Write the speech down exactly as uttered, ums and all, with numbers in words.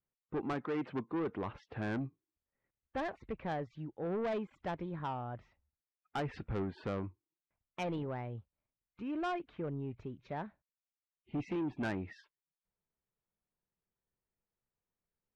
But my grades were good last term. That's because you always study hard. I suppose so. Anyway, do you like your new teacher? He seems nice.